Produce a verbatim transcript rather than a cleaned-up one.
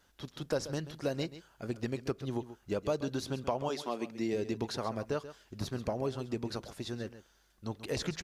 Toute, toute la semaine, toute l'année, avec des mecs top niveau. Il n'y a pas de deux semaines par mois, ils sont avec des, des boxeurs amateurs, et deux semaines par mois, ils sont avec des boxeurs professionnels. Donc, est-ce que tu